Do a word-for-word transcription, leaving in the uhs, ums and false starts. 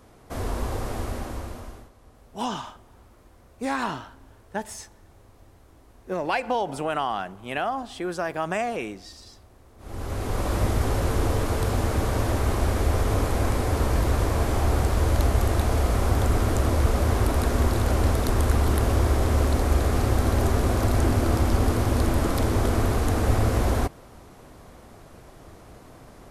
Whoa, yeah, that's, the light bulbs went on, you know? She was like amazed.